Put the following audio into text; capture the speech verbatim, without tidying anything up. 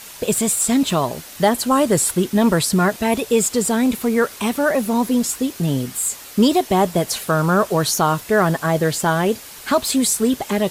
is essential. That's why the Sleep Number Smart Bed is designed for your ever-evolving sleep needs. Need a bed that's firmer or softer on either side? Helps you sleep at a